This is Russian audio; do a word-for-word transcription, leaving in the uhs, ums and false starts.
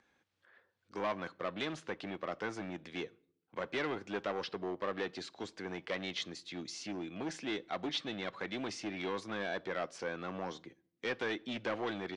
Главных проблем с такими протезами две. Во-первых, для того, чтобы управлять искусственной конечностью силой мысли, обычно необходима серьезная операция на мозге. Это и довольно